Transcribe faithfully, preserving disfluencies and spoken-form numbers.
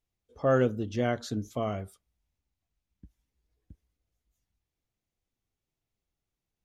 part of the Jackson Five.